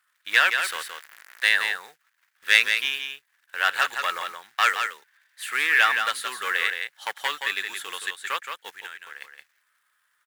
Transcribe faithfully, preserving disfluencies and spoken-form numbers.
ইয়াৰ পিছত তেওঁ ভেংকি, ৰাধা গোপালম আৰু শ্ৰী ৰাম দাসৰ দৰে সফল তেলেগু চলচ্চিত্ৰত অভিনয় কৰে।